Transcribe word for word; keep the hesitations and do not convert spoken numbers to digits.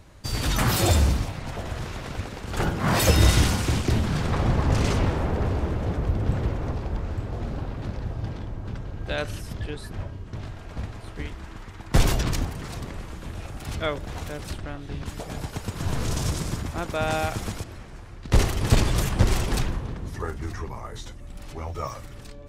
That's just sweet. Oh, that's friendly. Okay. My bad. Threat neutralized. Well done.